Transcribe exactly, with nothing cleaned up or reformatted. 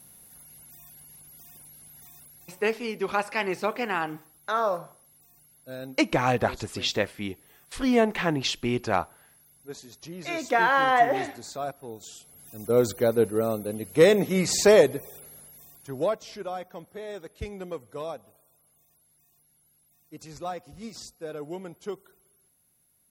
Steffi, du hast keine Socken an. Oh. Egal, dachte sich Steffi. Frieren kann ich später. Egal. And those gathered round. And again he said, to what should I compare the kingdom of God? It is like yeast that a woman took